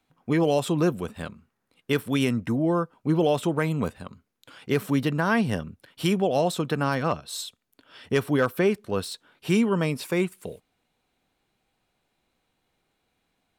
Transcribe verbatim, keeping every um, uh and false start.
we will also live with him. If we endure, we will also reign with him. If we deny him, he will also deny us. If we are faithless, he remains faithful,